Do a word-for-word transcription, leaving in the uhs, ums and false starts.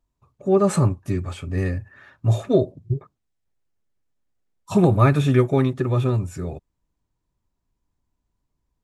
高田山っていう場所で、まあ、ほぼ、ほぼ毎年旅行に行ってる場所なんですよ。